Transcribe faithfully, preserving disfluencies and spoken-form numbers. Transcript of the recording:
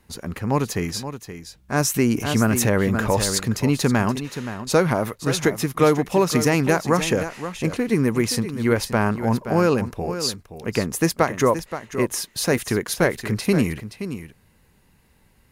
and commodities. commodities. As the As humanitarian, the humanitarian costs continue costs to mount, continue to mount so have so restrictive have global restrictive policies global aimed at Russia, at Russia, including the recent including the U S ban U S on oil imports. Oil imports. Against this backdrop, Against this backdrop it's safe to expect, safe to continued. expect continued.